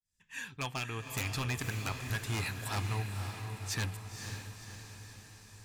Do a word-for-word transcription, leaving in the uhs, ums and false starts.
ลองฟังดูเสียงช่วงนี้จะเป็นแบบนาทีแห่งความนุ่มเชิญ